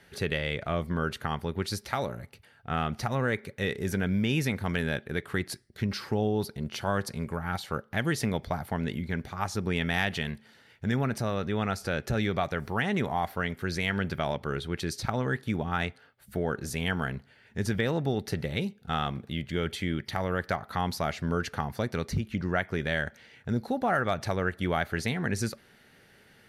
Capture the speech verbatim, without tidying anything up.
today of merge conflict, which is Telerik. Um, Telerik is an amazing company that, that creates controls and charts and graphs for every single platform that you can possibly imagine. And they want to tell they want us to tell you about their brand new offering for Xamarin developers, which is Telerik U I for Xamarin. It's available today. Um, you go to telerik.com slash merge conflict. It'll take you directly there. And the cool part about Telerik U I for Xamarin is this